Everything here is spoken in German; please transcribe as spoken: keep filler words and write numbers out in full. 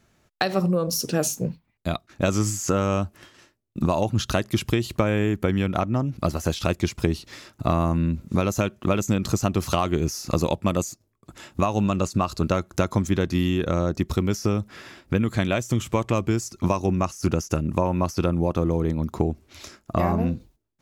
Einfach nur, um es zu testen. Ja, also es ist, äh, war auch ein Streitgespräch bei, bei mir und Adnan. Also was heißt Streitgespräch? Ähm, weil das halt, weil das eine interessante Frage ist. Also ob man das, warum man das macht. Und da, da kommt wieder die, äh, die Prämisse, wenn du kein Leistungssportler bist, warum machst du das dann? Warum machst du dann Waterloading und Co.? Ja. Ähm,